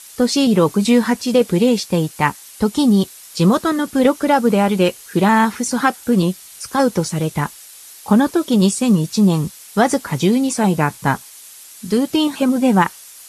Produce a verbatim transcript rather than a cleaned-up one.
年ろくじゅうはちでプレーしていた時に地元のプロクラブであるデ・フラーフスハップにスカウトされた。この時にせんいちねん、わずかじゅうにさいだった。ドゥーティンヘムでは